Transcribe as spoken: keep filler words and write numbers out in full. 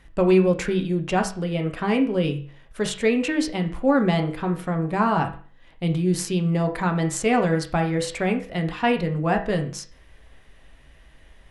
But we will treat you justly and kindly, for strangers and poor men come from God, and you seem no common sailors by your strength and height and weapons.